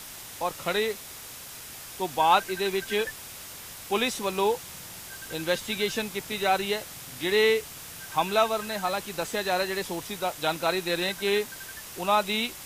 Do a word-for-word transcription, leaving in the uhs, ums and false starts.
और खड़े तो बाद इहदे विच पुलिस वालों इन्वेस्टिगेशन की जा रही है। जिहड़े हमलावर ने हालांकि दस्सिया जा रहा है, जिहड़े सोर्सिस जानकारी दे रहे हैं कि उन्हां दी